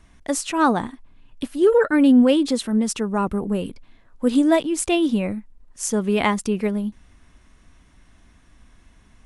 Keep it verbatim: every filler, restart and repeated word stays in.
Estrella, if you were earning wages from Mister Robert Wade, would he let you stay here? Sylvia asked eagerly.